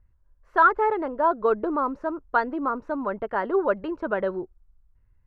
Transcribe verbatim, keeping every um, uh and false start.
సాధారణంగా గొడ్డు మాంసం, పంది మాంసం వంటకాలు వడ్డించబడవు.